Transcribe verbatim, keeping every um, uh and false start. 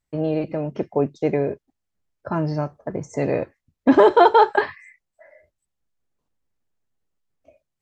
に入れても結構いける感じだったりする。